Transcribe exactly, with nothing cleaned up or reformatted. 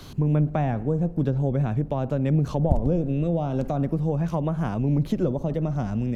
มึงมันแปลกเว้ยถ้ากูจะโทรไปหาพี่ปอยตอนนี้มึงเขาบอกเลิกมึงเมื่อวานแล้วตอนนี้กูโทรให้เขามาหามึงมึงคิดเหรอว่าเขาจะมาหามึงเนี่ย